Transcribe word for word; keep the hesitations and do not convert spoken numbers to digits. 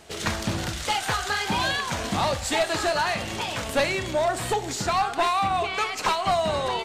好，接着下来，贼魔宋小宝登场喽！